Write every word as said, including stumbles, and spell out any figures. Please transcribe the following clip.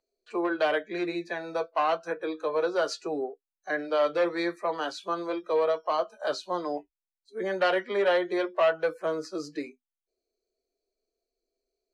two will directly reach and the path it will cover is S two O, and the other wave from S one will cover a path S one O. So we can directly write here path difference is D.